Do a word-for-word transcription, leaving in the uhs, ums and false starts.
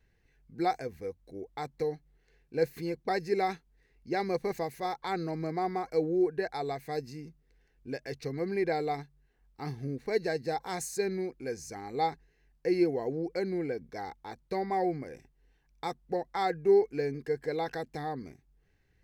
blaeve ko atɔ. Le fiẽkpadzi la, yame ƒe fafa anɔ memama ewo ɖe alafa dzi. Le etsɔmemlẽɖa la, ahũ ƒe dzadza asẽ nu le zã la, eye wòawu enu le ga atɔ̃ mawo me. Akpɔ aɖo le ŋkeke la katã me.